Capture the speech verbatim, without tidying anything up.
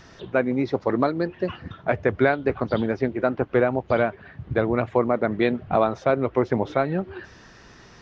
dar inicio formalmente a este plan de descontaminación que tanto esperamos para, de alguna forma, también avanzar en los próximos años